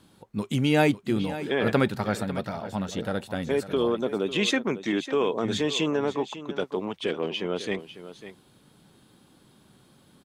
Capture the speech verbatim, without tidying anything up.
の意味合いっていうのを改めて高橋さんにまたお話しいただきたいんですけど、えっと、だから ジーセブン というとあの先進ななカ国だと思っちゃうかもしれません。